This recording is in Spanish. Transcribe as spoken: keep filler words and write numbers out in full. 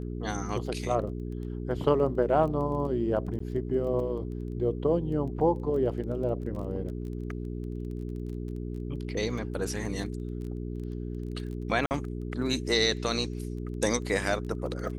Ah, Entonces, ok. claro, es solo en verano y a principios de otoño un poco y a final de la primavera. Ok, me parece genial. Bueno, Luis, eh, Tony, tengo que dejarte para